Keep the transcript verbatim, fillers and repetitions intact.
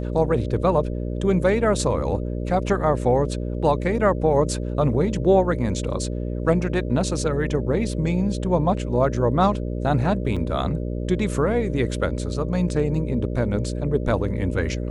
already developed to invade our soil, capture our forts, blockade our ports, and wage war against us, rendered it necessary to raise means to a much larger amount than had been done to defray the expenses of maintaining independence and repelling invasion.